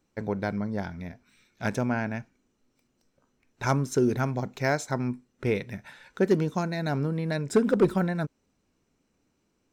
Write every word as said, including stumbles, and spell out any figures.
แรงกดดันบางอย่างเนี่ยอาจจะมานะทำสื่อทำพอดแคสต์ทำเพจเนี่ยก็จะมีข้อแนะนำนู่นนี่นั่นซึ่งก็เป็นข้อแนะน